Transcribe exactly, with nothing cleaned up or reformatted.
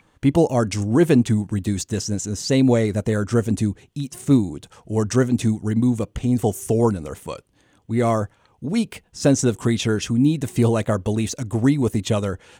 People are driven to reduce distance in the same way that they are driven to eat food or driven to remove a painful thorn in their foot. We are weak, sensitive creatures who need to feel like our beliefs agree with each other